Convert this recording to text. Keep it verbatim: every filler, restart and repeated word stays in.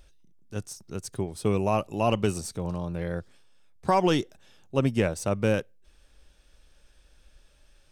That's that's cool. So a lot a lot of business going on there. Probably, let me guess. I bet